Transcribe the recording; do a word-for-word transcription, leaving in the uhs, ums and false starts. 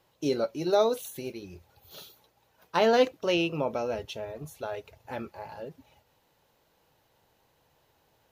Iloilo City. I like playing Mobile Legends like M L.